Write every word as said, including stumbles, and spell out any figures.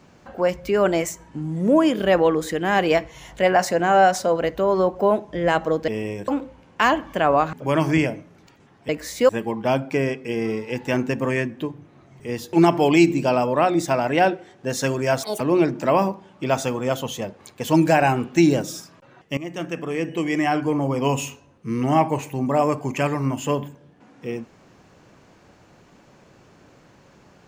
cuestiones muy revolucionarias relacionadas sobre todo con la protección eh, al trabajo. Buenos días. Protección. Recordar que eh, este anteproyecto es una política laboral y salarial de seguridad, salud en el trabajo y la seguridad social, que son garantías. En este anteproyecto viene algo novedoso, no acostumbrado a escucharlos nosotros. Eh,